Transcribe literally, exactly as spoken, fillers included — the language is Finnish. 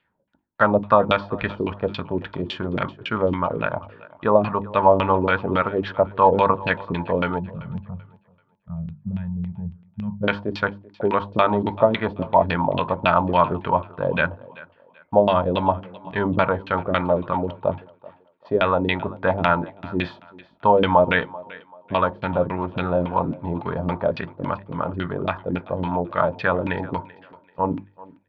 Kannattaa tässäkin suhteessa tutkia syve- syvemmälle. Ja ilahduttavaa on ollut esimerkiksi katsoa Ortexin toimintaa, mikä ää, näin niin kuin nopeasti se kuulostaa niin kuin kaikista pahimmalta tämä muovituotteiden maailma ympäristön kannalta, mutta siellä niin kuin tehdään siis toimari Alexander Rosenlew on niin kuin ihan käsittämättömän hyvin lähtenyt tuohon mukaan, että siellä niin kuin on